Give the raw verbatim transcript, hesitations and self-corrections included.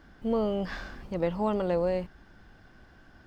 มึงอย่าไปโทษมันเลยเว้ย